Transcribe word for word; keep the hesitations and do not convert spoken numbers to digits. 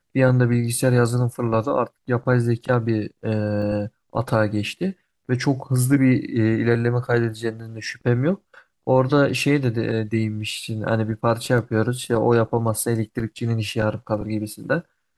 Bir anda bilgisayar yazılım fırladı. Artık yapay zeka bir e, atağa geçti. Ve çok hızlı bir e, ilerleme kaydedeceğinden de şüphem yok. Orada şey de, de e, değinmiştin. Hani bir parça yapıyoruz. İşte o yapamazsa elektrikçinin işi yarım kalır gibisinden.